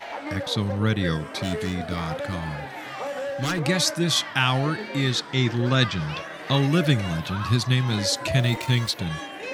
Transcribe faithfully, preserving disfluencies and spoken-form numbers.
X Zone Radio T V dot com. My guest this hour is a legend, a living legend. His name is Kenny Kingston.